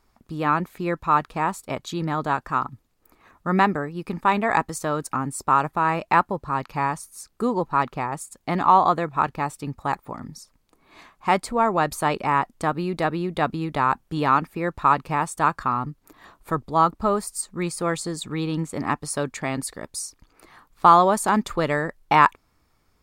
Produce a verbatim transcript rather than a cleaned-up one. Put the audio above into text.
beyond fear podcast at gmail dot com. Remember, you can find our episodes on Spotify, Apple Podcasts, Google Podcasts, and all other podcasting platforms. Head to our website at w w w dot beyond fear podcast dot com for blog posts, resources, readings, and episode transcripts. Follow us on Twitter at